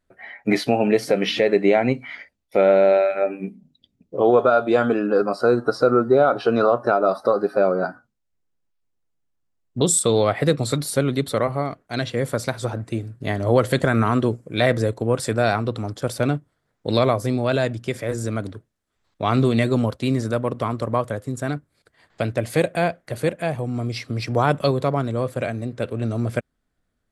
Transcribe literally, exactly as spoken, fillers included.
جسمهم لسه مش شادد يعني. ف هو بقى بيعمل مصيدة التسلل دي علشان يغطي على أخطاء دفاعه يعني. بص، هو حته مصيدة التسلل دي بصراحه انا شايفها سلاح ذو حدين. يعني هو الفكره ان عنده لاعب زي كوبارسي ده عنده تمنتاشر سنه، والله العظيم ولا بكيف عز مجده. وعنده انياجو مارتينيز ده برضه عنده اربعة وتلاتين سنه. فانت الفرقه كفرقه هم مش مش بعاد قوي طبعا، اللي هو فرقه ان انت تقول ان هم فرقه